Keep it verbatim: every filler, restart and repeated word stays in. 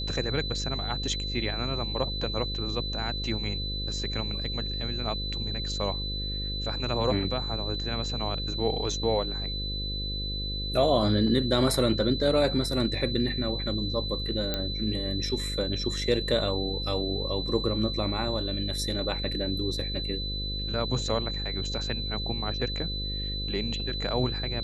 أنت خلّي بالك بس أنا ما قعدتش كتير، يعني أنا لمّا رُحت أنا رُحت بالضبط قعدت يومين، بس كانوا من أجمل الأيام اللي أنا قضيتهم هناك الصراحة. فإحنا لو رُحنا مم. بقى هنقعد لنا مثلًا أسبوع أسبوع والّا حاجة. اه نبدأ مثلا. طب انت ايه رأيك مثلا، تحب ان احنا واحنا بنظبط كده ن- نشوف نشوف شركة او او او بروجرام نطلع معاه، ولا من نفسنا بقى احنا كده ندوس احنا كده؟ لأ بُص هاقول لك حاجة، يستحسن إن إحنا نكون مع شركة، لإن الشركة أول حاجة